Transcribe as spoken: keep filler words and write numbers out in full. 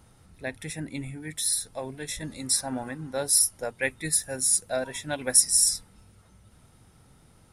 Lactation inhibits ovulation in some women; thus the practice has a rational basis.